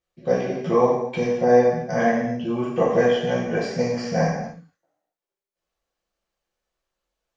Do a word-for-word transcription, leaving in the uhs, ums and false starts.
People broke kayfabe and used professional wrestling slang.